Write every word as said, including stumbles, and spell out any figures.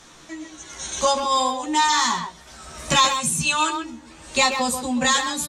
como una tradición que acostumbramos